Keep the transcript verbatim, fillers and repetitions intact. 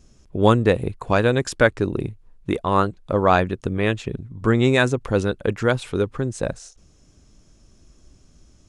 One day, quite unexpectedly, the aunt arrived at the mansion, bringing as a present a dress for the princess.